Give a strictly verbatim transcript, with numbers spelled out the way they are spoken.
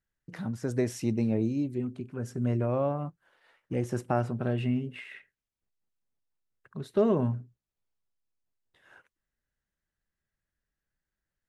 Calma, vocês decidem aí, veem o que que vai ser melhor, e aí vocês passam pra gente. Gostou?